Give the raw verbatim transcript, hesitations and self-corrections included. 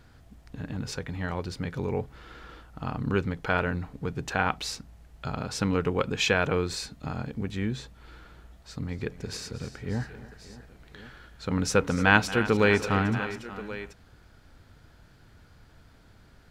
in a second here. I'll just make a little um, rhythmic pattern with the taps, uh, similar to what the shadows uh, would use. So let me get this set up here. So I'm going to set the master delay time